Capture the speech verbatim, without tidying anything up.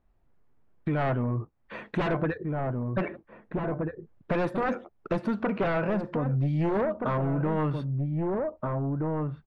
Claro, claro, pero, claro, Pero, claro, pero, pero esto es, esto es porque ha pero esto es, esto es respondido a porque ha unos, respondido a unos